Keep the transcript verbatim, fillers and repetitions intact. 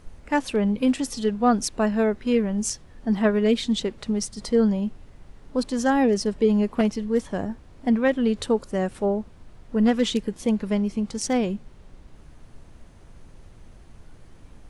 Catherine, interested at once by her appearance and her relationship to Mister Tilney, was desirous of being acquainted with her, and readily talked therefore, whenever she could think of anything to say.